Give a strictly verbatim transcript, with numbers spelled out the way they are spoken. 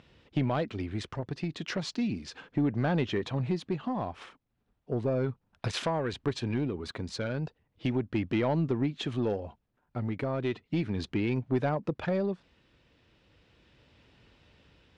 He might leave his property to trustees who would manage it on his behalf, although, as far as Britannula was concerned, he would be beyond the reach of law, and regarded even as being without the pale of